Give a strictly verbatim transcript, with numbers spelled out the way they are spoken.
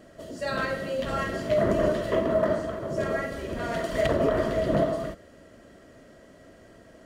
Side behind, stepping on the cross. Side behind, stepping on the cross.